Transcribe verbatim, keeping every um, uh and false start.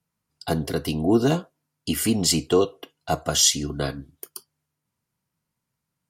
Entretinguda i fins i tot apassionant.